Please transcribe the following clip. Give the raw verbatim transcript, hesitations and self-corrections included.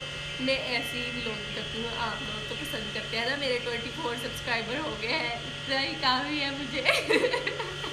मैं ऐसे ही व्लॉगिंग करती हूँ, आप लोग तो पसंद करते हैं ना। मेरे चौबीस सब्सक्राइबर हो गए हैं, इतना ही काफ़ी है मुझे।